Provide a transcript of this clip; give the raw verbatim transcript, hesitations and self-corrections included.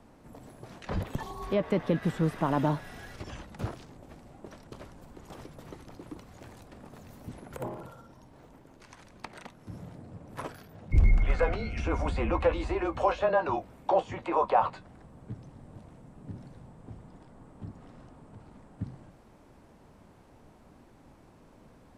Il y a peut-être quelque chose par là-bas. Les amis, je vous ai localisé le prochain anneau. Consultez vos cartes.